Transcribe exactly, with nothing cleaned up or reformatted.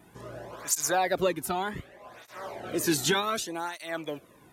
This is Zach, I play guitar. This is Josh, and I am the